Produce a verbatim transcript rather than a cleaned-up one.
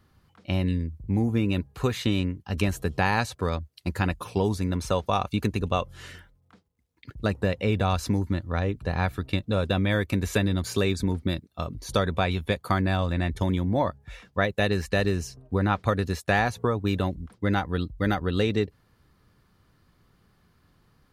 and moving and pushing against the diaspora and kind of closing themselves off. You can think about like the A D O S movement, right? The African, uh, the American Descendant of Slaves movement, um, started by Yvette Carnell and Antonio Moore, right? That is, that is, we're not part of this diaspora. We don't, we're not, re- we're not related.